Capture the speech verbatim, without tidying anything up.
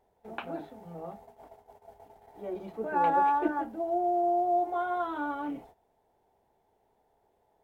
Вышел? Я и не слышала.